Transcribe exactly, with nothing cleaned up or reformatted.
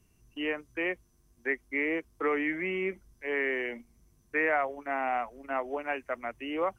consciente de que prohibir eh, sea una, una buena alternativa.